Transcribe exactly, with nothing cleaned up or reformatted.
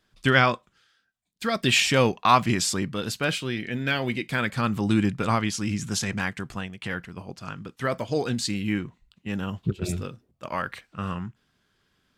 throughout throughout this show, obviously, but especially, and now we get kind of convoluted, but obviously he's the same actor playing the character the whole time, but throughout the whole M C U, you know, mm-hmm. just the, the arc. Um,